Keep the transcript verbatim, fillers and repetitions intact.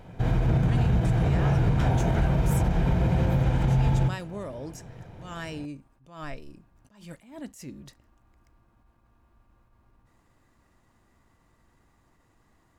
bringing reality my dreams. Change my world by by by your attitude.